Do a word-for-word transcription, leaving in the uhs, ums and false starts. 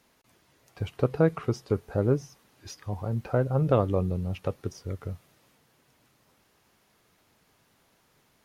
Der Stadtteil Crystal Palace ist auch ein Teil anderer Londoner Stadtbezirke.